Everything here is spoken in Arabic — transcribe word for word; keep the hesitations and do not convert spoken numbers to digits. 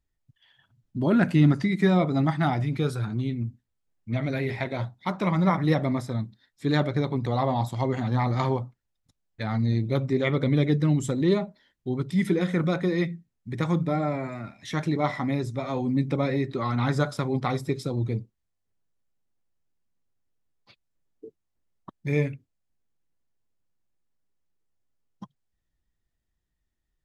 بقول لك ايه، ما تيجي كده بدل ما احنا قاعدين كده زهقانين، نعمل اي حاجه. حتى لو هنلعب لعبه مثلا، في لعبه كده كنت بلعبها مع صحابي واحنا قاعدين على القهوه. يعني بجد لعبه جميله جدا ومسليه. وبتيجي في الاخر بقى كده ايه، بتاخد بقى شكل بقى حماس بقى، وان انت بقى ايه، تبقى انا عايز اكسب وانت عايز تكسب وكده. ايه؟